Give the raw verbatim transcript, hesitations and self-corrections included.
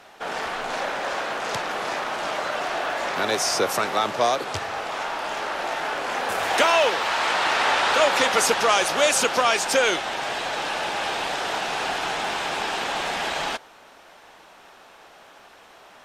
And it's uh, Frank Lampard. Goal! Goalkeeper surprised. We're surprised too.